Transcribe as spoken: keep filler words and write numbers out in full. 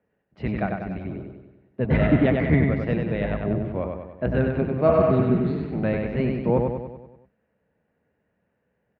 tilgang til livet. Den der, jeg køber selv, hvad jeg har brug for. Altså, hvorfor bliver det, når jeg kan se en stor